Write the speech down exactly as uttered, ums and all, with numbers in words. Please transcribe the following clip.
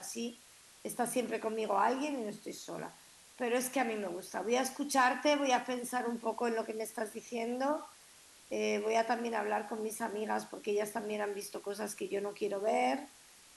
así está siempre conmigo alguien y no estoy sola. Pero es que a mí me gusta. Voy a escucharte, voy a pensar un poco en lo que me estás diciendo. Eh, voy a también hablar con mis amigas porque ellas también han visto cosas que yo no quiero ver.